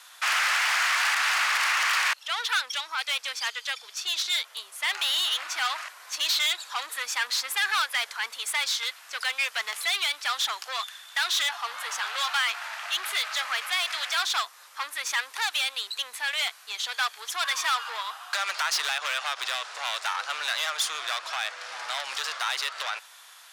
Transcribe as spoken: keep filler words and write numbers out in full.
中场中华队就挟着这股气势，以三比一赢球。其实洪子祥十三号在团体赛时就跟日本的森原交手过，当时洪子祥落败，因此这回再度交手，洪子祥特别拟定策略，也收到不错的效果。跟他们打起来回的话比较不好打，他们俩因为他们速度比较快，然后我们就是打一些短。